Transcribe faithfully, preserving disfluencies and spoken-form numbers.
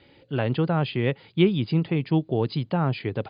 兰州大学也已经退出国际大学的